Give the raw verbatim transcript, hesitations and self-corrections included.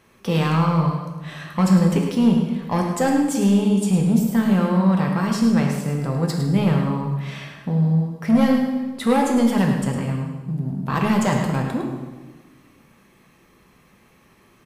게요. 어, 저는 특히 어쩐지 재밌어요 라고 하신 말씀 너무 좋네요. 어, 그냥 좋아지는 사람 있잖아요. 뭐, 말을 하지 않더라도